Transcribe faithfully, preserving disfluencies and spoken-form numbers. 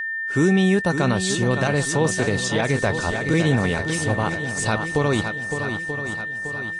風味豊かな塩だれソースで仕上げたカップ入りの焼きそば、札幌一。